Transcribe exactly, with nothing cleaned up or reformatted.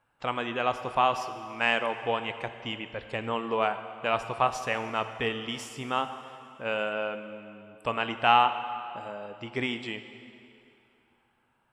Trama di The Last of Us, mero buoni e cattivi, perché non lo è. The Last of Us è una bellissima eh, tonalità eh, di grigi.